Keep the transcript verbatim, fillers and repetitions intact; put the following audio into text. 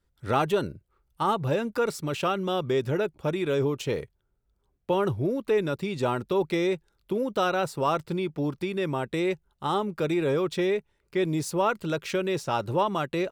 રાજન, આ ભયંકર સ્મશાનમાં બેધડક ફરી રહ્યો છે, પણ હું તે નથી જાણતો કે, તું તારા સ્વાર્થની પૂર્તિને માટે, આમ કરી રહ્યો છે, કે નિસ્વાર્થ લક્ષ્યને સાધવા માટે.